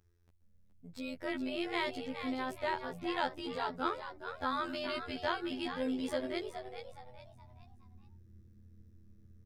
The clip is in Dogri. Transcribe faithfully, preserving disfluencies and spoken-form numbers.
जेकर में मैच दिक्खने आस्तै अद्धी राती जागां तां मेरे पिता मिगी द्रंडी सकदे न।